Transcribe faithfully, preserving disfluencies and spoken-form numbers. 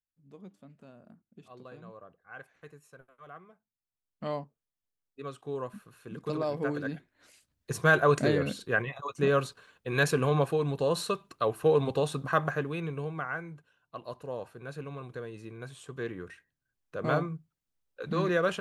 ضغط فانت قشطه، الله فاهم. ينور عليك. عارف حته الثانويه العامه اه. دي مذكوره في في الكتب بتطلعوا بتاعت هو دي. الاكاديميه، اسمها الاوت ايوه. لايرز. يعني ايه اوت لايرز؟ الناس اللي هم فوق المتوسط او فوق المتوسط بحبه حلوين، ان هم عند الاطراف، الناس اللي هم المتميزين، الناس السوبريور. اه. تمام. دول امم. يا باشا